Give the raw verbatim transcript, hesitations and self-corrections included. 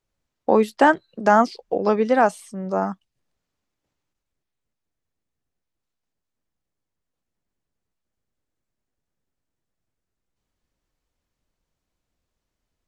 O yüzden dans olabilir aslında.